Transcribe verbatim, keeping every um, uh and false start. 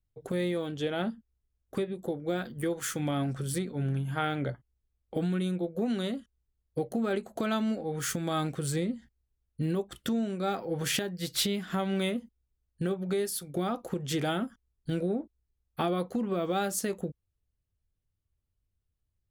okweyongyera kw'ebikorwa by'obushumankuzi omu ihanga. Omuringo gumwe oku barikukoramu obushumankuzi n'okutunga obushagiki hamwe n'obwesigwa kugira ngu abakuru babaase